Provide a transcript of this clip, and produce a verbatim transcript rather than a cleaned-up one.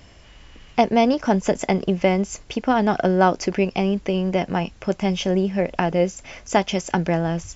at many concerts and events people are not allowed to bring anything that might potentially hurt others such as umbrellas